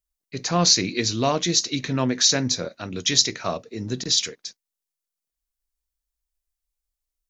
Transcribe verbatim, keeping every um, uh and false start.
Itarsi is largest economic center and logistic hub in the district.